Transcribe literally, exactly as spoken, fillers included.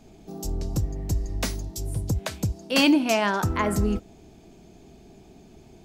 Inhale as we